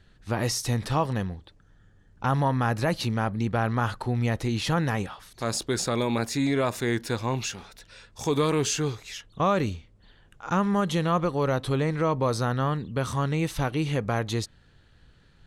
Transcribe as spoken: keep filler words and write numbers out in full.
و استنتاق نمود، اما مدرکی مبنی بر محکومیت ایشان نیافت. پس به سلامتی رفع اتهام شد. خدا را شکر. آری، اما جناب قرةالعین را با زنان به خانه فقیه برجسته